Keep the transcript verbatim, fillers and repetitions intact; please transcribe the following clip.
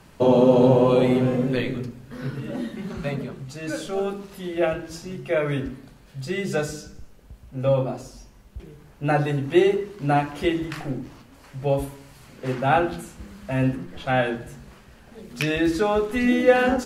Oh, very good. Thank you. Jesu tiantsika hoe Jesus love us. Na lehibe na keliku, both adult and child. Jesu tiantsika